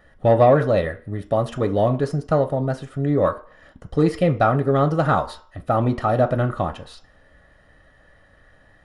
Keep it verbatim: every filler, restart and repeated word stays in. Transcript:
Twelve hours later, in response to a long-distance telephone message from New York, the police came bounding around to the house and found me tied up and unconscious.